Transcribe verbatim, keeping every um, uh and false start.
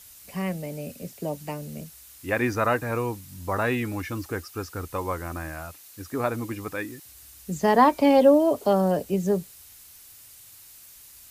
खाया है मैंने इस लॉकडाउन में। यार ये जरा ठहरो बड़ा ही इमोशंस को एक्सप्रेस करता हुआ गाना है यार, इसके बारे में कुछ बताइए। जरा ठहरो इज अ